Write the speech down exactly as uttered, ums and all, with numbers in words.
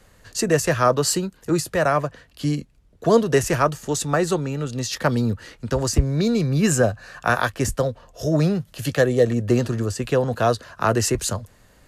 Se desse errado assim, eu esperava que quando desse errado fosse mais ou menos neste caminho. Então você minimiza a, a questão ruim que ficaria ali dentro de você, que é, no caso, a decepção.